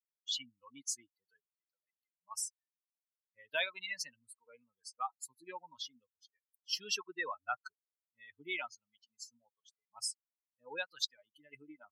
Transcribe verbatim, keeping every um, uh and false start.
進路についてということでいただいています。えー、大学にねん生の息子がいるのですが、卒業後の進路として就職ではなく、えー、フリーランスの道に進もうとしています。えー、親としてはいきなりフリーランス